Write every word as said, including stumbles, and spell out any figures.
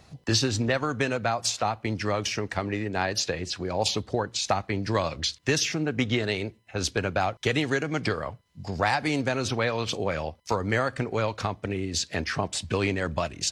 This has never been about stopping drugs from coming to the United States. We all support stopping drugs. This, from the beginning, has been about getting rid of Maduro, grabbing Venezuela's oil for American oil companies and Trump's billionaire buddies.